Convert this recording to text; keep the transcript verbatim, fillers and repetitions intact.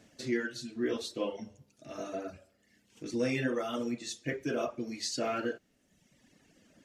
Here, this is real stone. Uh, it was laying around and we just picked it up and we sawed it.